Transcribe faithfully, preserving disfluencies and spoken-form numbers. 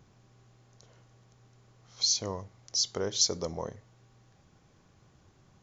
все спрячься домой